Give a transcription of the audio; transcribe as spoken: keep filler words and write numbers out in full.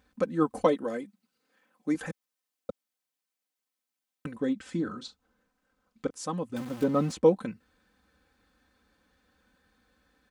But you're quite right. We've had great fears, but some of them have been unspoken.